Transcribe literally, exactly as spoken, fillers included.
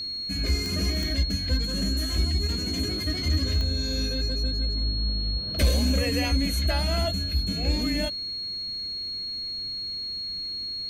Hombre de amistad, muy